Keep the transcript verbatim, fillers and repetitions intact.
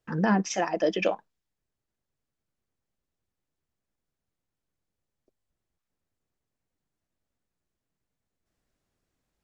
强大起来的这种。